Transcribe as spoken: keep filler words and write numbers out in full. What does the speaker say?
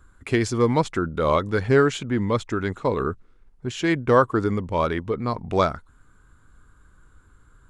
In the case of a mustard dog, the hair should be mustard in color, a shade darker than the body but not black.